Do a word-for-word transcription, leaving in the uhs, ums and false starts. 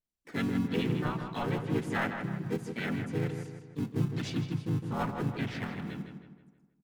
können demnach alle vier Seiten des Fernsehers in unterschiedlichen Farben erscheinen.